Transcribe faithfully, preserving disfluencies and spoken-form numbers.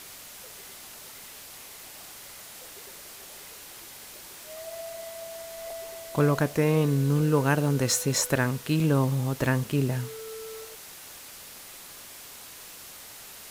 Colócate en un lugar donde estés tranquilo o tranquila.